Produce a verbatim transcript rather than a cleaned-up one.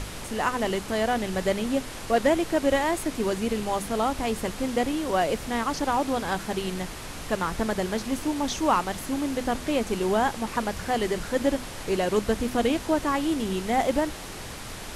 الأعلى للطيران المدني، وذلك برئاسة وزير المواصلات عيسى الكندري واثني عشر عضوا آخرين. كما اعتمد المجلس مشروع مرسوم بترقية اللواء محمد خالد الخضر إلى رتبة فريق وتعيينه نائبا